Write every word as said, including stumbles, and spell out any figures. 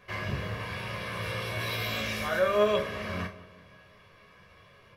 Aduh.